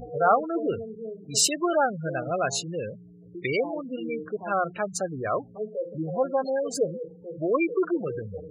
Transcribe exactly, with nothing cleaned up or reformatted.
रावनोबो इसेबो रां होनाङालासिनो बे मन्दिरनि गोथार थानसालियाव लिंहरजानायाव जों बयबो गोमोदोंमोन।